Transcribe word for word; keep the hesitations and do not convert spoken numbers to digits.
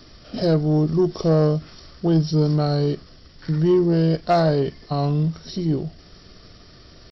have looked with my very eye on you.